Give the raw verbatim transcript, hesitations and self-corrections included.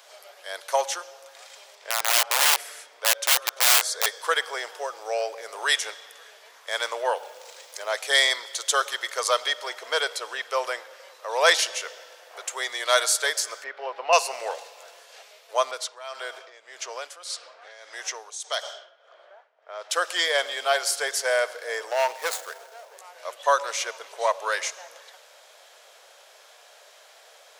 and culture. And I believe that Turkey plays a critically important role in the region and in the world. And I came to Turkey because I'm deeply committed to rebuilding a relationship between the United States and the people of the Muslim world, one that's grounded in mutual interest and mutual respect. Uh, Turkey and the United States have a long history of partnership and cooperation.